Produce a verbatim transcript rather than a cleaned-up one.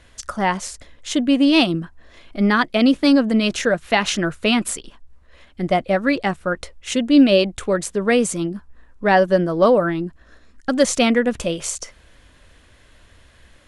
Class should be the aim, and not anything of the nature of fashion or fancy, and that every effort should be made towards the raising, rather than the lowering, of the standard of taste.